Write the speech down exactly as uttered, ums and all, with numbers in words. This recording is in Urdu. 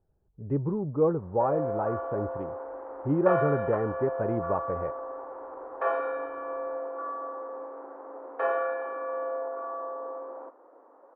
ڈبرو گڑھ وائلڈ لائف سینچری ہیرا گڑھ ڈیم کے قریب واقع ہے۔